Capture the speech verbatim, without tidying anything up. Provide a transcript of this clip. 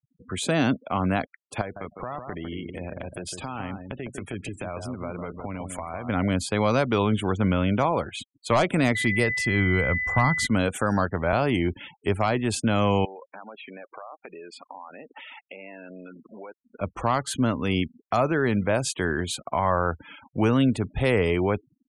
percent on that type of property at this time, I take the fifty thousand divided by zero point zero five, and I'm going to say, well, that building's worth a million dollars. So I can actually get to approximate fair market value if I just know how much your net profit is on it and what approximately other investors are willing to pay, what